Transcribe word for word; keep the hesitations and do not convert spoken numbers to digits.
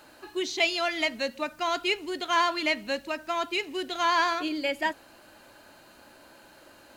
Coucher, on lève-toi quand tu voudras, oui, lève-toi quand tu voudras. Il les a